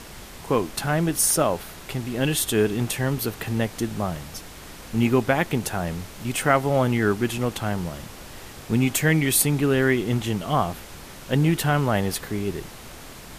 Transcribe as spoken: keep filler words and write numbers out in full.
Quote, time itself can be understood in terms of connected lines. When you go back in time, you travel on your original timeline. When you turn your singularity engine off, a new timeline is created.